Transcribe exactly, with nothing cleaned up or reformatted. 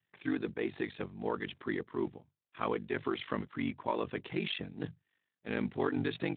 through the basics of mortgage pre-approval, how it differs from pre-qualification, an important distinction